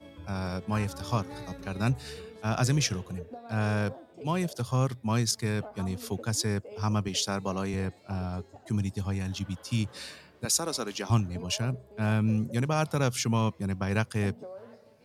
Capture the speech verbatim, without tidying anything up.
ماه افتخار خطاب کردن. از این شروع کنیم. ماه افتخار ماهی است که یعنی فوکس همه بیشتر بالای کمیونیتی های ال جی بی تی در سراسر جهان می باشه. یعنی به هر طرف شما یعنی بیرق